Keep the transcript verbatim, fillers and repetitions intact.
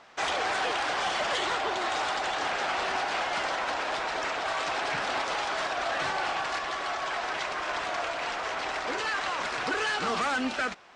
novanta